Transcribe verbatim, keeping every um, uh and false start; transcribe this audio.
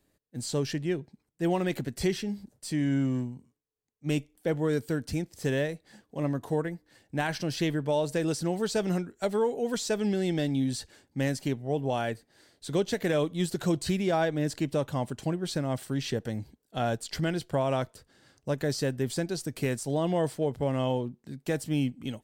and so should you. They want to make a petition to make February the thirteenth, today, when I'm recording, National Shave Your Balls Day. Listen, over seven hundred, over, over seven million men use Manscaped worldwide. So go check it out. Use the code T D I at manscaped dot com for twenty percent off free shipping. Uh, it's a tremendous product. Like I said, they've sent us the kits. The Lawnmower four point oh gets me, you know,